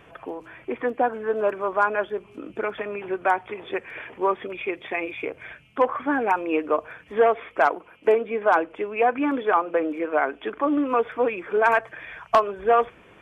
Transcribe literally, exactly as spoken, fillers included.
Jestem tak zdenerwowana, że proszę mi wybaczyć, że głos mi się trzęsie. Pochwalam jego. Został. Będzie walczył. Ja wiem, że on będzie walczył. Pomimo swoich lat on został.